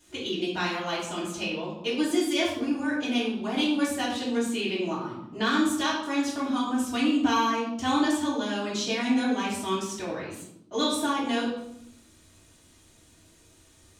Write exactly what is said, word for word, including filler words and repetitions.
the evening by our Lifezone's table, it was as if we were in a wedding reception receiving line. Non-stop friends from home were swinging by, telling us hello and sharing their Lifezone stories. A little side note,